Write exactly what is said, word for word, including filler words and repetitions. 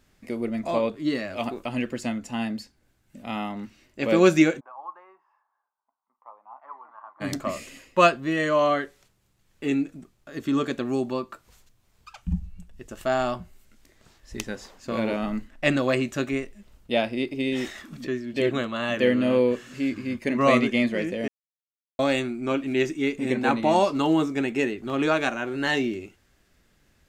It would have been called oh, yeah, one hundred percent of the times. Um, if but, it was the, the old days, probably not. It wouldn't have been called. But V A R, in if you look at the rule book, it's a foul. Sí, so but, um, and the way he took it. Yeah, he he. there there no he he couldn't Bro, play any games right there. Oh, and no, in, this, in that ball, games. No one's gonna get it. No le iba a agarrar a nadie.